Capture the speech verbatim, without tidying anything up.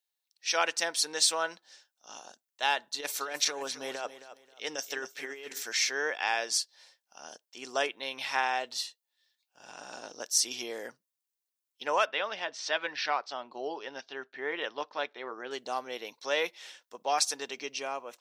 Shot attempts in this one, uh, that differential was made up in the third period for sure, as uh, the Lightning had, uh, let's see here, you know what, they only had seven shots on goal in the third period. It looked like they were really dominating play, but Boston did a good job of